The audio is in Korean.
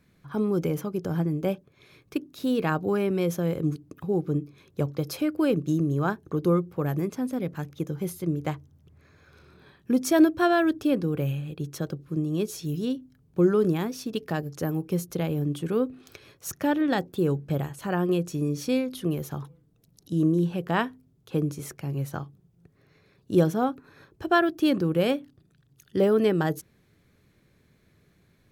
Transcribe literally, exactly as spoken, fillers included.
한 무대에 서기도 하는데 특히 라보엠에서의 호흡은 역대 최고의 미미와 로돌포라는 찬사를 받기도 했습니다. 루치아노 파바로티의 노래, 리처드 보닝의 지휘, 볼로냐 시리카극장 오케스트라의 연주로 스카를라티의 오페라 사랑의 진실 중에서 이미해가 겐지스강에서, 이어서 파바로티의 노래 레오네 마지